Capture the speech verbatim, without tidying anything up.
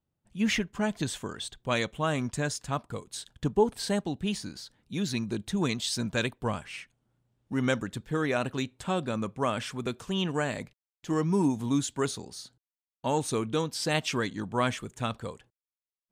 You should practice first by applying test top coats to both sample pieces using the two inch synthetic brush. Remember to periodically tug on the brush with a clean rag to remove loose bristles. Also, don't saturate your brush with top coat.